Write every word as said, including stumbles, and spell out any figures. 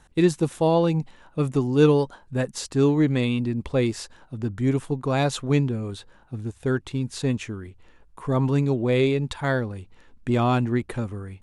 It is the falling of the little that still remained in place of the beautiful glass windows of the thirteenth century, crumbling away entirely beyond recovery.